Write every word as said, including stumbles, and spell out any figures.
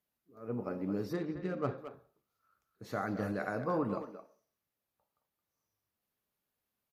المغرب غادي مازال دابا، واش عندها لعابة ولا؟